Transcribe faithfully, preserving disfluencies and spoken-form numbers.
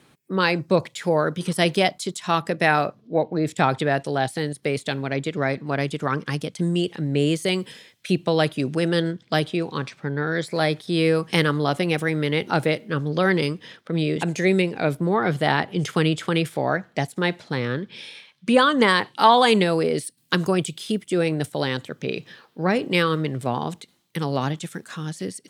my book tour because I get to talk about what we've talked about, the lessons based on what I did right and what I did wrong. I get to meet amazing people like you, women like you, entrepreneurs like you, and I'm loving every minute of it, and I'm learning from you. I'm dreaming of more of that in twenty twenty-four. That's my plan. Beyond that, all I know is I'm going to keep doing the philanthropy. Right now, I'm involved in a lot of different causes.